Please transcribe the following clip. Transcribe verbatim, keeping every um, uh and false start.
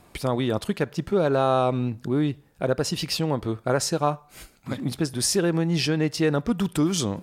Putain, oui, un truc un petit peu à la... Oui, oui, à la Pacifiction un peu, à la Serra. Ouais. Une espèce de cérémonie jeune Étienne un peu douteuse,